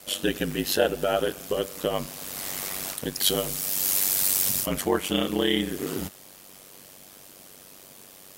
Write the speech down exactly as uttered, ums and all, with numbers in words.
that can be said about it, but um, it's uh, unfortunately